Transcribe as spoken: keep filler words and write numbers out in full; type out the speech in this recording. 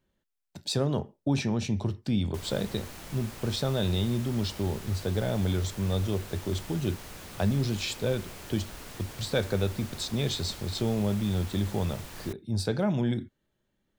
Все равно очень-очень крутые веб-сайты, ну, профессиональные. Я не думаю, что Инстаграм или Роскомнадзор такое используют. Они уже считают... То есть, вот представь, когда ты подсоединяешься с своего мобильного телефона к Инстаграму или